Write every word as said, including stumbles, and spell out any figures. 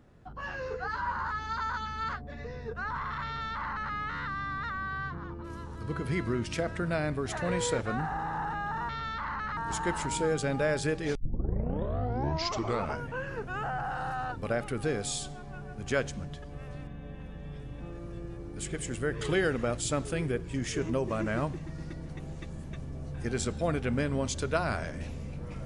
The book of Hebrews, chapter nine, verse twenty-seven, the scripture says, "And as it is once to die, but after this, the judgment." The scripture is very clear about something that you should know by now. It is appointed a man once to die,